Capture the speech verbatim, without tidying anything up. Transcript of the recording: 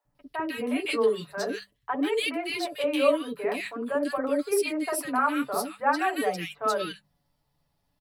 एकटा tennis role छल। अनेक देश में एहि रोग के हुनकर पड़ोसी देशक नाम सँ जानल जाइत छल।